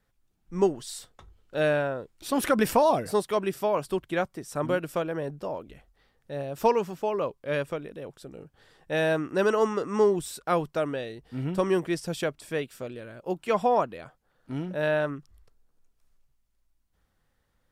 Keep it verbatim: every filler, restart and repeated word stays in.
Mos. Eh, som ska bli far. Som ska bli far, stort grattis. Han började mm. följa mig idag. Eh, follow for follow, eh, följer det också nu. Eh, nej men om Mos outar mig, mm. Tom Ljungqvist har köpt fake-följare och jag har det. Mm. Eh,